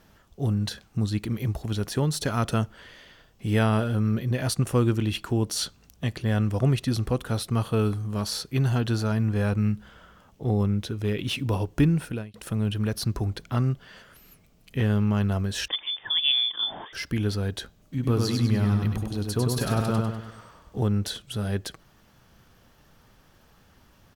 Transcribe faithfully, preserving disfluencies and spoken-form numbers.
und Musik im Improvisationstheater. Ja, ähm, in der ersten Folge will ich kurz erklären, warum ich diesen Podcast mache, was Inhalte sein werden und wer ich überhaupt bin. Vielleicht fangen wir mit dem letzten Punkt an. Äh, mein Name ist St- Ich spiele seit über, über sieben, sieben Jahren Improvisationstheater und seit